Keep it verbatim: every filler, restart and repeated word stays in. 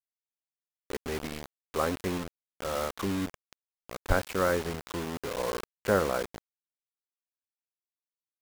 maybe blanking uh, food, or pasteurizing food, or sterilizing.